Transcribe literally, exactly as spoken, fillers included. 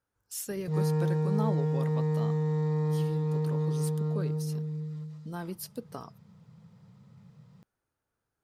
Це якось переконало Горвата, й він потроху заспокоївся. Навіть спитав: